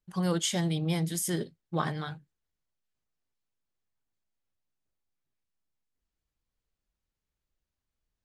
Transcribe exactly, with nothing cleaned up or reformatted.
朋友圈里面就是玩吗？